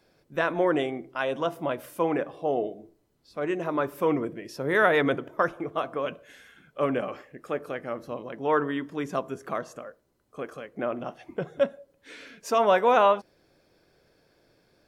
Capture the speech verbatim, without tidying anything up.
That morning, I had left my phone at home, so I didn't have my phone with me. So here I am in the parking lot going, oh no, click, click. So I'm like, Lord, will you please help this car start? Click, click. No, nothing. So I'm like, well,